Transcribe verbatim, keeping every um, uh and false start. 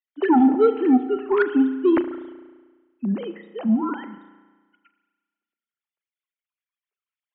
Now listens before she speaks. Makes them run.